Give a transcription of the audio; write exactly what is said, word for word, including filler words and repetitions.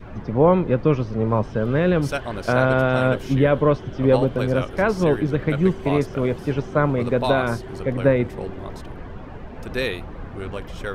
сетевом, я тоже занимался эн элем. А, я просто тебе об этом не рассказывал и заходил, скорее всего, я в те же самые года, когда и